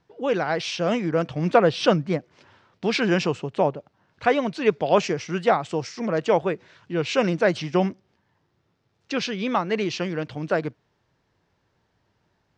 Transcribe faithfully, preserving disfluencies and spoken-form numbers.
未来神与人同在的圣殿，不是人手所造的，他用自己的宝血十字架所赎买的教会，有圣灵在其中，就是以马内利神与人同在一个